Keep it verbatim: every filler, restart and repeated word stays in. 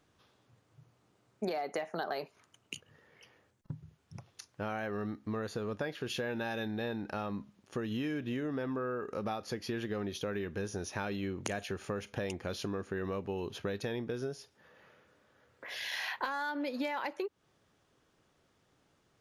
Yeah, definitely. All right, Marissa. Well, thanks for sharing that. And then um, for you, do you remember about six years ago when you started your business, how you got your first paying customer for your mobile spray tanning business? Um, yeah, I think